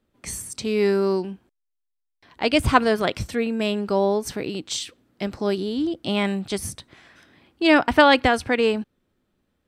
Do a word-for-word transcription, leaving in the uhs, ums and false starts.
to, I guess, have those like three main goals for each employee. And just, you know, I felt like that was pretty